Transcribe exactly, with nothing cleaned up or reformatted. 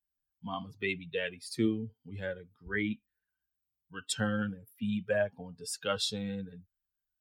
Mama's Baby Daddies too. We had a great return and feedback on discussion and